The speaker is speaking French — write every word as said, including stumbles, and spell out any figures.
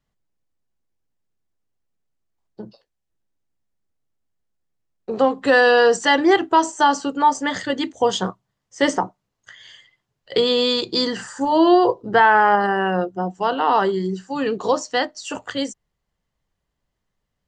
Donc, euh, Samir passe sa soutenance mercredi prochain. C'est ça. Et il faut, bah, bah voilà, il faut une grosse fête surprise.